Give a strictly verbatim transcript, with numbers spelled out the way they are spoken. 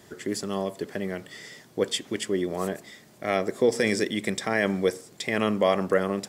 chartreuse and olive, depending on which, which way you want it. Uh, the cool thing is that you can tie them with tan on bottom, brown on